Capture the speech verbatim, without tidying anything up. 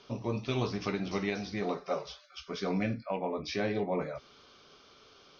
en compte les diferents variants dialectals, especialment el valencià i el balear.